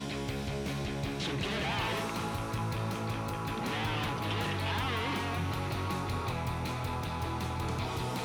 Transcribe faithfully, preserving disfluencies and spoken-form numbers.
So get out.